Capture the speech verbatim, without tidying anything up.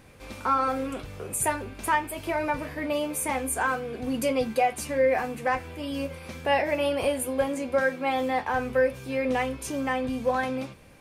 Um, sometimes I can't remember her name since um, we didn't get her um, directly, but her name is Lindsay Bergman, um, birth year nineteen ninety-one.